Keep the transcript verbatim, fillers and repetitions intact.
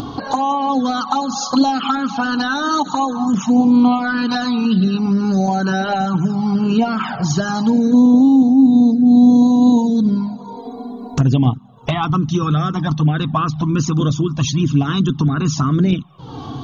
وأصلح فلا خوف عليهم ولا هم يحزنون। तर्जुमा, ए आदम की औलाद, अगर तुम्हारे पास तुम में से वो रसूल तशरीफ लाएं जो तुम्हारे सामने